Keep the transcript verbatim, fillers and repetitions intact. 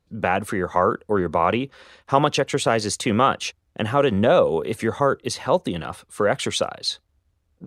bad for your heart or your body, how much exercise is too much, and how to know if your heart is healthy enough for exercise.